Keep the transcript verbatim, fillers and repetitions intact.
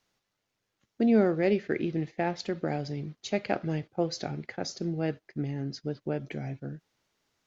When you are ready for even faster browsing, check out my post on custom web commands with WebDriver.